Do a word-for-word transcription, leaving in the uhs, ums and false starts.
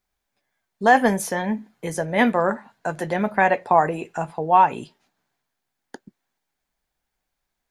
Levinson is a member of the Democratic Party of Hawaii.